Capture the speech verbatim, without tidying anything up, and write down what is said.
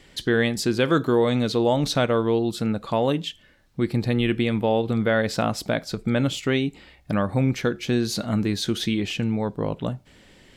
experience is ever growing as alongside our roles in the college, we continue to be involved in various aspects of ministry in our home churches and the association more broadly.